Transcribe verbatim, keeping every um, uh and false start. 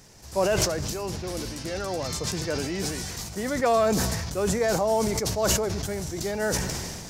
Oh, that's right, Jill's doing the beginner one, so she's got it easy. Keep it going. Those of you at home, you can fluctuate between beginner